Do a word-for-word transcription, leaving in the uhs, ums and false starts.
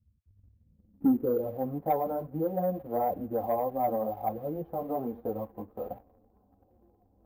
دیگران می توانند بیایند و ایده ها و راه حل هایشان را به اشتراک بگذارند.